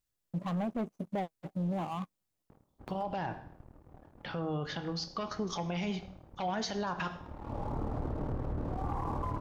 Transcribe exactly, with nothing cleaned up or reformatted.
มันทำให้เธอคิดแบบนี้เหรอก็แบบเธอฉันรู้สึกก็คือเขาไม่ให้เขาให้ฉันลาพัก